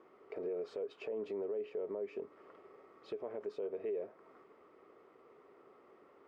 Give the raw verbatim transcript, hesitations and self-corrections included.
candela, so it's changing the ratio of motion. So if I have this over here,